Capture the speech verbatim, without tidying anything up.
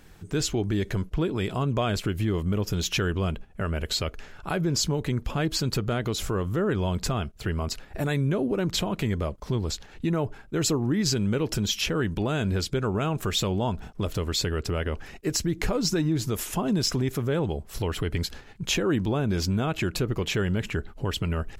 This will be a completely unbiased review of Middleton's Cherry Blend. Aromatics suck. I've been smoking pipes and tobaccos for a very long time, three months, and I know what I'm talking about. Clueless. You know, there's a reason Middleton's Cherry Blend has been around for so long. Leftover cigarette tobacco. It's because they use the finest leaf available. Floor sweepings. Cherry Blend is not your typical cherry mixture. Horse manure.